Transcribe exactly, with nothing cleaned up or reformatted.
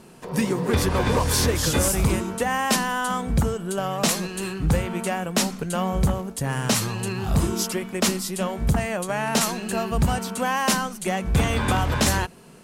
The original Rough Shakers. Shorty getting down, good lord. Baby got them open all over town. Strictly bitch, you don't play around. Cover much grounds, got game by the time.